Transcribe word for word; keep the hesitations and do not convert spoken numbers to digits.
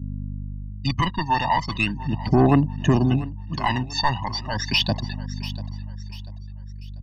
Die Brücke wurde außerdem mit Toren, Türmen und einem Zollhaus ausgestattet.